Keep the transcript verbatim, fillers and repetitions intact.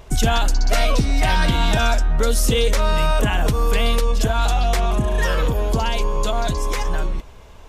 Tchau, é melhor você nem entrar na frente. Tchau.